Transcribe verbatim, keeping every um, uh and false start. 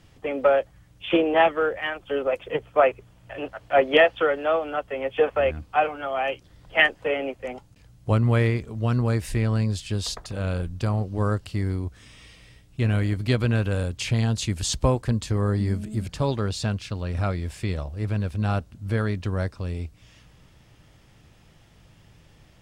thing, but she never answers. Like, it's like a yes or a no, nothing. It's just like, yeah. I don't know, I can't say anything. One way, one way feelings just uh, don't work. You, you know, you've given it a chance. You've spoken to her. You've mm-hmm. you've told her essentially how you feel, even if not very directly.